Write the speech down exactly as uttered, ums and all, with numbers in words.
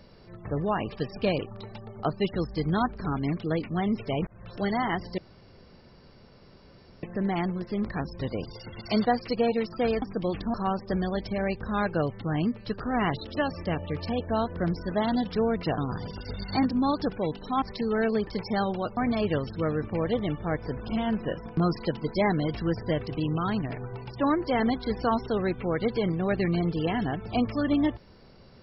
The wife escaped. Officials did not comment late Wednesday when asked if the man was in custody. Investigators say it's possible to cause the military cargo plane to crash just after takeoff from Savannah, Georgia, and multiple parts too early to tell what tornadoes were reported in parts of Kansas. Most of the damage was said to be minor. Storm damage is also reported in northern Indiana, including a